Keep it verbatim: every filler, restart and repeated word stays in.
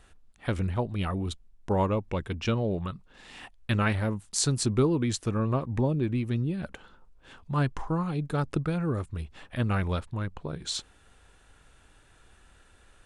Heaven help me, I was brought up like a gentlewoman, and I have sensibilities that are not blunted even yet. My pride got the better of me, and I left my place.